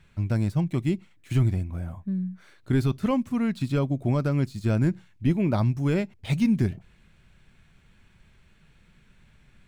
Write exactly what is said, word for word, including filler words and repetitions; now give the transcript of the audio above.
당당의 성격이 규정이 된 거예요. 음. 그래서 트럼프를 지지하고 공화당을 지지하는 미국 남부의 백인들